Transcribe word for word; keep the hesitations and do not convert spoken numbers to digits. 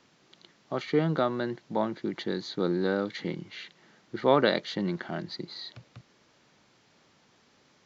Australian government Bond futures were little changed with all the action in currencies